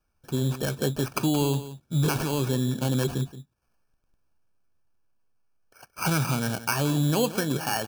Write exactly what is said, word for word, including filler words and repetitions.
and stuff, like just cool visuals and animations. Hunter x Hunter, I know a friend who has